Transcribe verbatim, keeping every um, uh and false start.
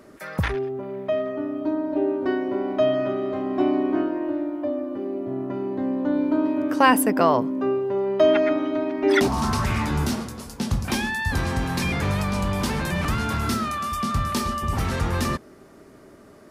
Classical.